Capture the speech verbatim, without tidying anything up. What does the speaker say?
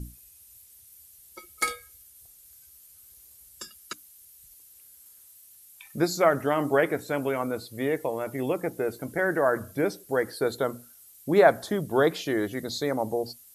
This is our drum brake assembly on this vehicle, and if you look at this, compared to our disc brake system, we have two brake shoes. You can see them on both,